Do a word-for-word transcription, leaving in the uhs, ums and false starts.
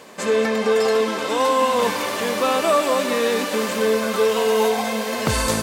زندم آه که برای تو زندم